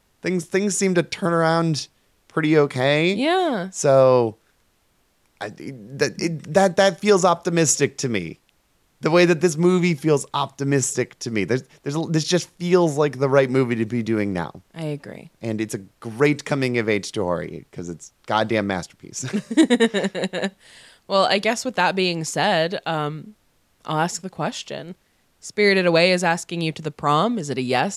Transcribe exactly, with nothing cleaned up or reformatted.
things things seem to turn around pretty okay. Yeah. So I, that it, that that feels optimistic to me. The way that this movie feels optimistic to me. There's, there's, this just feels like the right movie to be doing now. I agree. And it's a great coming of age story because it's a goddamn masterpiece. Well, I guess with that being said, um, I'll ask the question. Spirited Away is asking you to the prom. Is it a yes?